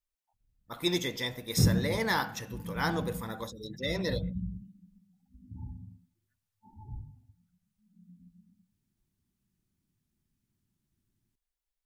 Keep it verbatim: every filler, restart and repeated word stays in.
Ma quindi c'è gente che si allena, c'è tutto l'anno per fare una cosa del genere?